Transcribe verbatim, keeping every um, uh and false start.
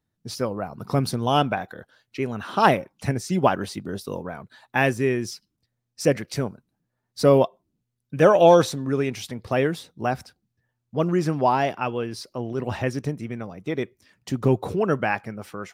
is still around. The Clemson linebacker, Jalen Hyatt, Tennessee wide receiver, is still around, as is Cedric Tillman. So there are some really interesting players left. One reason why I was a little hesitant, even though I did it, to go cornerback in the first